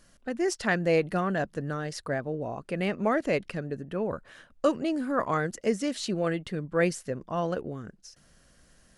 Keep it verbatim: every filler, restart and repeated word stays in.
By this time they had gone up the nice gravel walk, and Aunt Martha had come to the door, opening her arms as if she wanted to embrace them all at once.